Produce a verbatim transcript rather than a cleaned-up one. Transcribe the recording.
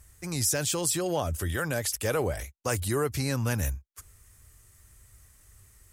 Essentials you'll want for your next getaway, like European linen.